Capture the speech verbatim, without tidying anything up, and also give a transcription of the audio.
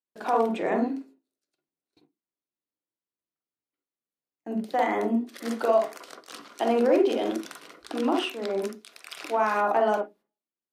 cauldron. And then you've got an ingredient, a mushroom. Wow, I love